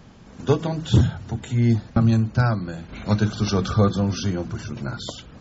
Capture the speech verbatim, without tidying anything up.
Dotąd, póki pamiętamy o tych, którzy odchodzą, żyją pośród nas.